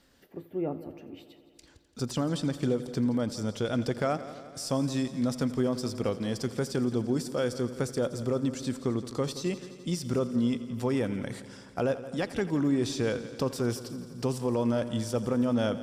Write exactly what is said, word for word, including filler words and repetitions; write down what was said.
Frustrujące oczywiście. Zatrzymajmy się na chwilę w tym momencie. Znaczy M T K sądzi następujące zbrodnie. Jest to kwestia ludobójstwa, jest to kwestia zbrodni przeciwko ludzkości i zbrodni wojennych. Ale jak reguluje się to, co jest dozwolone i zabronione